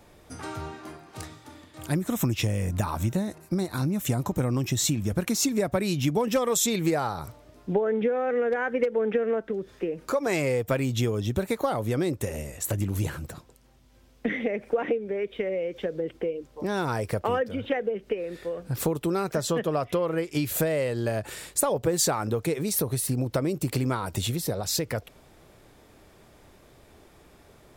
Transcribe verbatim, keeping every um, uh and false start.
Ai microfoni c'è Davide, ma al mio fianco però non c'è Silvia, perché Silvia è a Parigi. Buongiorno Silvia! Buongiorno Davide, buongiorno a tutti. Com'è Parigi oggi? Perché qua ovviamente sta diluviando. Qua invece c'è bel tempo. Ah, hai capito. Oggi c'è bel tempo. Fortunata sotto la Torre Eiffel. Stavo pensando che, visto questi mutamenti climatici, visto la secca